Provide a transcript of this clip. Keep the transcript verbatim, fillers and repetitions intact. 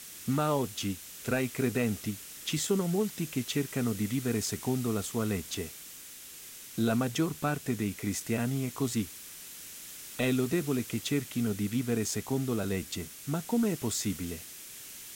Ma oggi, tra i credenti, ci sono molti che cercano di vivere secondo la sua legge. La maggior parte dei cristiani è così. È lodevole che cerchino di vivere secondo la legge, ma come è possibile?